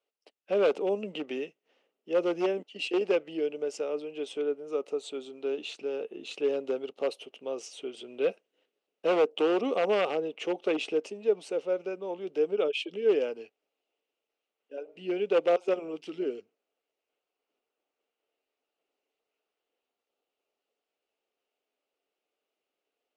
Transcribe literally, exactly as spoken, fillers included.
Evet, onun gibi ya da diyelim ki şey de bir yönü mesela az önce söylediğiniz atasözünde işle işleyen demir pas tutmaz sözünde. Evet, doğru ama hani çok da işletince bu sefer de ne oluyor? Demir aşınıyor yani. Yani bir yönü de bazen unutuluyor.